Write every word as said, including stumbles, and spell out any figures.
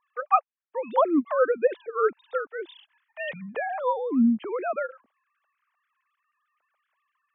from one part of this Earth's surface and down to another.